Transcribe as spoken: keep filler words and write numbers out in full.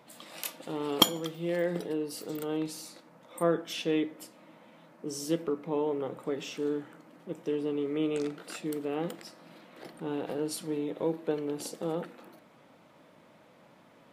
Uh, over here is a nice heart-shaped zipper pull. I'm not quite sure if there's any meaning to that. Uh, as we open this up,